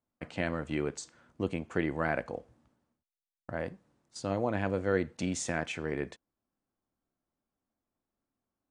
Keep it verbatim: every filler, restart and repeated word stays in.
my camera view, it's looking pretty radical, right? So I want to have a very desaturated